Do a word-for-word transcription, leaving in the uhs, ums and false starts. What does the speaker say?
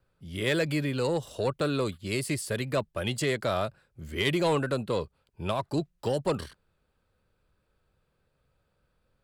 ఏలగిరిలో హోటల్లో ఏసీ సరిగ్గా పనిచేయక, వేడిగా ఉండటంతో నాకు కోపం ర్.